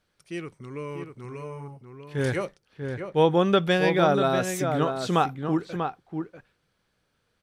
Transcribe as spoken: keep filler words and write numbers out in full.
כאילו, תנו לו, תנו לו, תנו לו, חיות, חיות. בואו נדבר רגע על הסגנון, שמע,